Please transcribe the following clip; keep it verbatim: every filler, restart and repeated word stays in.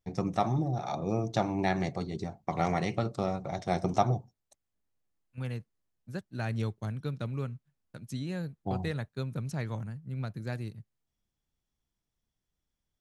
Ăn cơm tấm ở trong Nam này bao giờ chưa? Hoặc là ngoài đấy có, có, có, có cơm tấm không? Ngoài này rất là nhiều quán cơm tấm luôn, thậm chí ờ, có Ồ, tên là cơm tấm Sài Gòn ấy, nhưng mà thực ra thì